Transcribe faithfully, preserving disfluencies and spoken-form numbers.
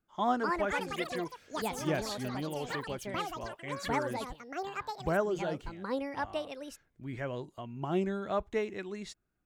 ton of on questions to get to. Yes, yes, your Neil Olshey question as well. Answer well as is, a minor update. Well as I can. A minor update, at least. We have a, a minor update, at least.